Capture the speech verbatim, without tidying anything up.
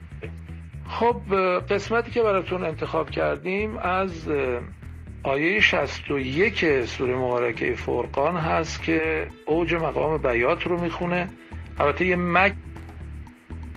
خب قسمتی که براتون انتخاب کردیم از آیه شصت و یک سوره مبارکه فرقان هست که اوج مقام بیات رو میخونه. البته یه مک